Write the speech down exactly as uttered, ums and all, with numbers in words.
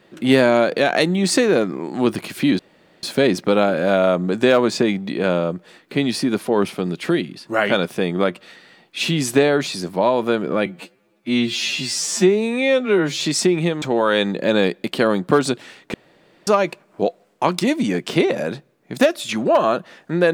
Yeah, and you say that with a confused face, but I, um, they always say, um, "Can you see the forest from the trees?" Right, kind of thing. Like she's there, she's involved with them. Like, is she seeing it, or is she seeing him toward and, and a, a caring person? It's like, well, I'll give you a kid if that's what you want, and then.